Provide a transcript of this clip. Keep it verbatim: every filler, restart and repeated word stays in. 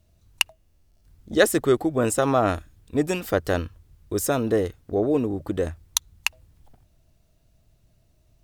Yɛse Kwaku Bonsam a ne din fata no osian dɛ wɔwoo no wɔ kuda.